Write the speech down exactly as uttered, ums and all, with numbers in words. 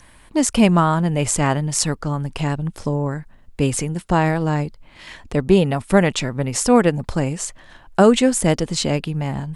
Darkness came on, and they sat in a circle on the cabin floor, facing the firelight. There being no furniture of any sort in the place, Ojo said to the Shaggy Man,